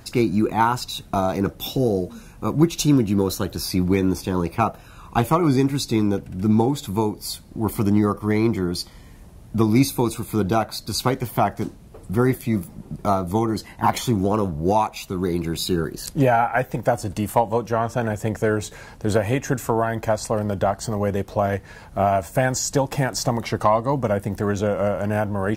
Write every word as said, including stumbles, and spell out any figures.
You asked uh, in a poll, uh, which team would you most like to see win the Stanley Cup? I thought it was interesting that the most votes were for the New York Rangers, the least votes were for the Ducks, despite the fact that very few uh, voters actually want to watch the Rangers series. Yeah, I think that's a default vote, Jonathan. I think there's there's a hatred for Ryan Kesler and the Ducks and the way they play. Uh, fans still can't stomach Chicago, but I think there is a, a, an admiration